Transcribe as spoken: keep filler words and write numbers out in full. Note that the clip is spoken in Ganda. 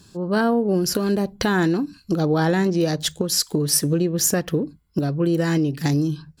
Obubaawo bunsonda ttaano nga bwa langi ya kikuusikuusi buli busatu nga buliraaniganye.